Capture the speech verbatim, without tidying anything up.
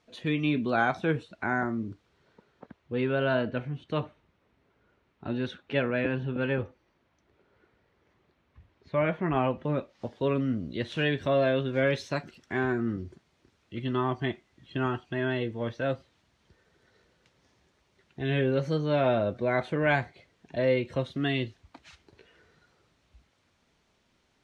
two new blasters and a wee bit of different stuff. I'll just get right into the video. Sorry for not up uploading yesterday because I was very sick and you cannot make you cannot make my voice out. Anyway, this is a blaster rack, a custom made.